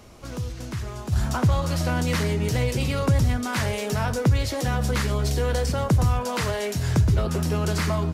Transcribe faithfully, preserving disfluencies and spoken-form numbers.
I'm focused on you, baby. Lately you've been in my aim. I've been reaching out for you and still they're so far away. Looking through the smoke.